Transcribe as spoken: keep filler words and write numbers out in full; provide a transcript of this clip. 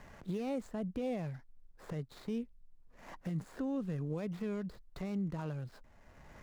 "Yes, I dare," said she, and so they wagered ten dollars.